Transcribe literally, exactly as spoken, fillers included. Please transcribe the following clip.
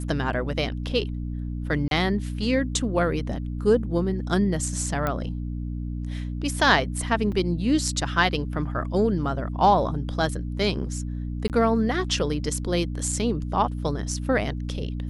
the matter with Aunt Kate, for Nan feared to worry that good woman unnecessarily. Besides, having been used to hiding from her own mother all unpleasant things, the girl naturally displayed the same thoughtfulness for Aunt Kate.